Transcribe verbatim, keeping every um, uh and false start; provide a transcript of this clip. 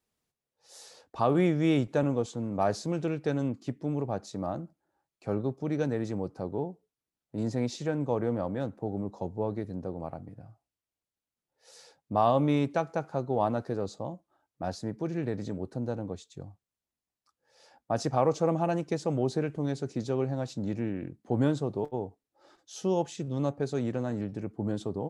바위 위에 있다는 것은 말씀을 들을 때는 기쁨으로 받지만 결국 뿌리가 내리지 못하고 인생의 시련과 어려움이 오면 복음을 거부하게 된다고 말합니다. 마음이 딱딱하고 완악해져서 말씀이 뿌리를 내리지 못한다는 것이죠. 마치 바로처럼 하나님께서 모세를 통해서 기적을 행하신 일을 보면서도 수없이 눈앞에서 일어난 일들을 보면서도